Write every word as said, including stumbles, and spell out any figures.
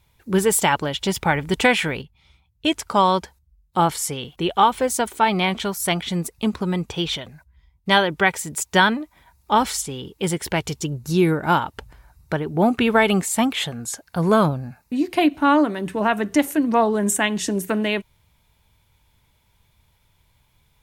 was established as part of the Treasury. It's called O F S I, the Office of Financial Sanctions Implementation. Now that Brexit's done, O F S I is expected to gear up, but it won't be writing sanctions alone. The U K Parliament will have a different role in sanctions than they have